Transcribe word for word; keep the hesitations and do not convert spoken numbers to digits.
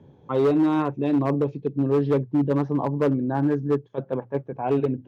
معينة هتلاقي النهارده في تكنولوجيا جديدة مثلًا أفضل منها نزلت، فأنت محتاج تتعلم